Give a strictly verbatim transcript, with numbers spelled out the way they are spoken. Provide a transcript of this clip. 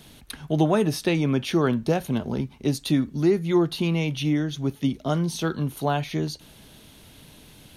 Well, the way to stay immature indefinitely is to live your teenage years with the uncertain flashes